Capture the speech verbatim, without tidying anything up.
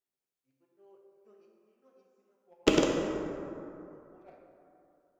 even though you know in you know in Singapore, in Singapore right